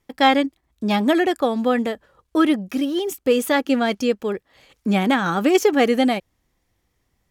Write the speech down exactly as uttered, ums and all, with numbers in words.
കാരൻ ഞങ്ങളുടെ കോമ്പൗണ്ട് ഒരു green space ആക്കി മാറ്റിയപ്പോൾ ഞാൻ ആവേശഭരിതനായി.